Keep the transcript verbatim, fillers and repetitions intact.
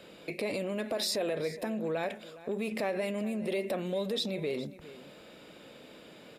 En una parcel·la rectangular ubicada en un indret amb molt desnivell.